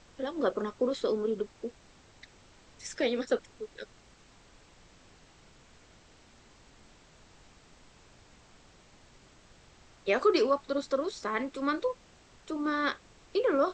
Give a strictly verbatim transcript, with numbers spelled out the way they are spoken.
Padahal aku nggak pernah kurus seumur hidupku. Terus kayaknya masa tua. Ya aku diuap terus-terusan, cuman tuh cuma ini loh,